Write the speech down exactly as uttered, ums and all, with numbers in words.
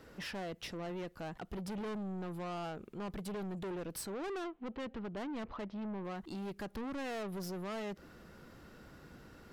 лишает человека определенного, ну, определенной доли рациона вот этого, да, необходимого, и которая вызывает